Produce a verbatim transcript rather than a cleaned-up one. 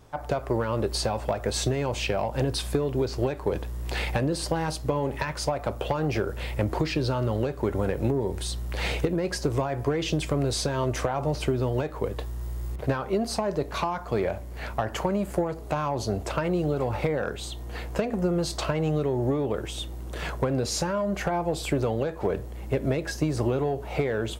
wrapped up around itself like a snail shell, and it's filled with liquid. And this last bone acts like a plunger and pushes on the liquid when it moves. It makes the vibrations from the sound travel through the liquid. Now inside the cochlea are twenty-four thousand tiny little hairs. Think of them as tiny little rulers. When the sound travels through the liquid, it makes these little hairs